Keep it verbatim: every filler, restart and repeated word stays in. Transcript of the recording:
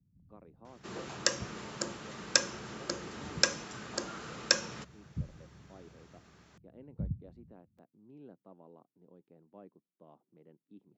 Kari Haakkonen aiheita ja ennen kaikkea sitä, että millä tavalla ne oikein vaikuttaa meidän ihmisyyteen.